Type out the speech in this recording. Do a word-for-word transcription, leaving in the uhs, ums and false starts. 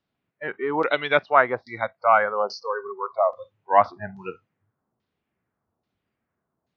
It, it would. I mean, that's why I guess he had to die. Otherwise, the story would have worked out. Like Ross and him would have